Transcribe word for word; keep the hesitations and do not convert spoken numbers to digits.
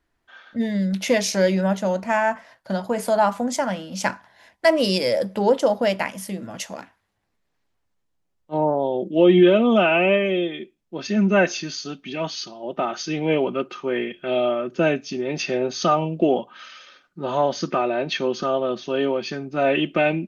嗯，确实，羽毛球它可能会受到风向的影响。那你多久会打一次羽毛球啊？哦，我原来，我现在其实比较少打，是因为我的腿，呃，在几年前伤过，然后是打篮球伤的，所以我现在一般